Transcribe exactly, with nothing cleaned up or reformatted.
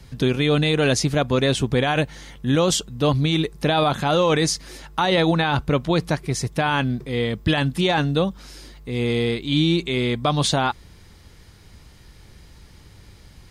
y Río Negro la cifra podría superar los dos mil trabajadores. Hay algunas propuestas que se están eh, planteando eh, y eh, vamos a